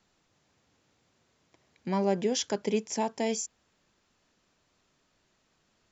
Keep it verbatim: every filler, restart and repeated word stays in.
молодежка тридцатая серия